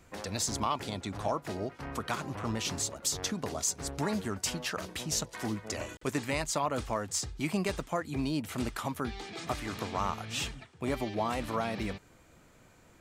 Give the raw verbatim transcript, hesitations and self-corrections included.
Dennis's mom can't do carpool. Forgotten permission slips, tuba lessons. Bring your teacher a piece of fruit day. With Advance Auto Parts, you can get the part you need from the comfort of your garage. We have a wide variety of